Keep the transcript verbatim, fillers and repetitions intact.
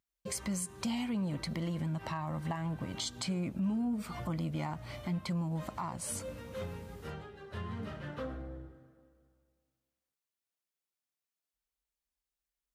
Shakespeare's daring you to believe in the power of language, to move Olivia and to move us.